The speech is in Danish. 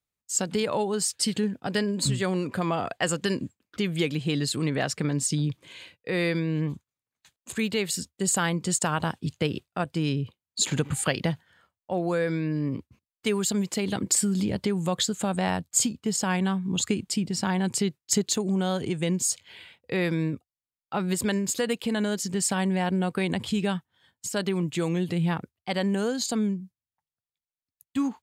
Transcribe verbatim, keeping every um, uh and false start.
Så det er årets titel, og den synes jeg, hun kommer... Altså, den, det er virkelig Helles univers, kan man sige. Øhm, Free Days Design, det starter i dag, og det slutter på fredag. Og øhm, det er jo, som vi talte om tidligere, det er jo vokset for at være ti designer, måske ti designer til, til to hundrede events. Øhm, og hvis man slet ikke kender noget til designverdenen og går ind og kigger, så er det jo en jungle, det her. Er der noget, som du